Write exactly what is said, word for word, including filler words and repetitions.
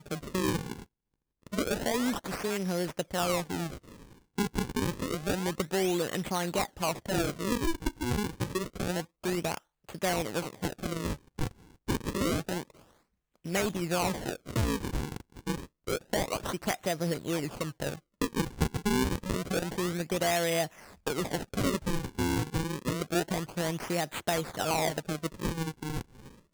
If they're used to seeing her as the player who run with the ball and try and get past her, I'm going to do that today and it doesn't happen. Maybe last it. It felt like she kept everything really simple. She was in a good area, it was just when the ball came to her and she had space to allow other people to